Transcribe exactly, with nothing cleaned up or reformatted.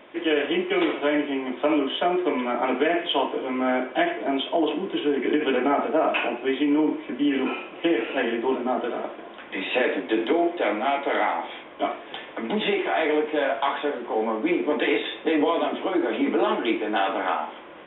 Weet je, Heemkundige Vereniging Venlo Centrum aan het werk zat om uh, echt eens alles uit te zoeken over de Nateraad. Want we zien nu gebieden eigenlijk door de Nateraad. Die zetten de doop der Nateraad. Ja. En hoe is er eigenlijk uh, achtergekomen? Wie? Want er, is, er wordt dan vroeger hier belangrijk de Nateraad.